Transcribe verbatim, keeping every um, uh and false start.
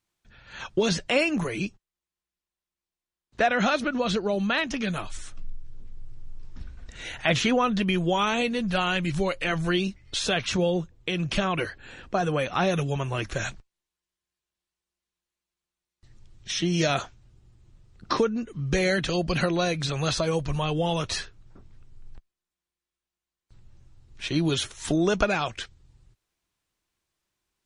was angry that her husband wasn't romantic enough. And she wanted to be wine and dine before every sexual encounter. By the way, I had a woman like that. She uh, couldn't bear to open her legs unless I opened my wallet. She was flipping out.